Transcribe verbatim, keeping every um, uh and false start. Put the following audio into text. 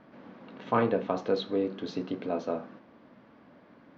Find The fastest Way to City Plaza